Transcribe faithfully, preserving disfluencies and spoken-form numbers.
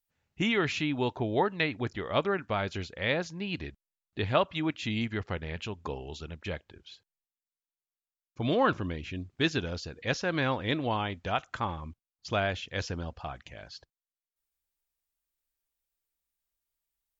He or she will coordinate with your other advisors as needed to help you achieve your financial goals and objectives. For more information, visit us at smlny.com slash smlpodcast.